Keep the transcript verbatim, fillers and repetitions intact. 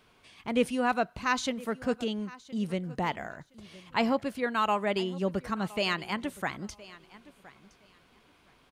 And if you have a passion for cooking, even better. I hope if you're not already, you'll become a fan and a friend.